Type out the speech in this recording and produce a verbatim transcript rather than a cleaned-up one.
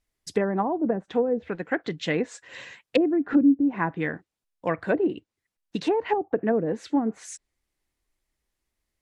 Sparing all the best toys for the cryptid chase, Avery couldn't be happier. Or could he? He can't help but notice once